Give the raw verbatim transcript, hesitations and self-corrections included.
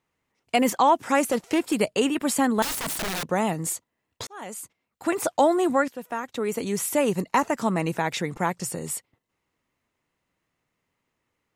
And is all priced at fifty to eighty percent less than similar brands. Plus, Quince only works with factories that use safe and ethical manufacturing practices.